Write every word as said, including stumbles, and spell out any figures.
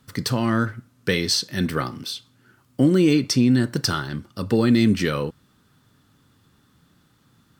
guitar, bass, and drums. Only eighteen at the time, a boy named Joe